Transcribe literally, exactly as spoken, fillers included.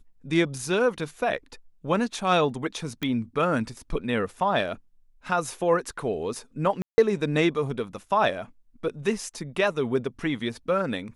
The observed effect, when a child which has been burnt is put near a fire, has for its cause not merely the neighbourhood of the fire, but this together with the previous burning,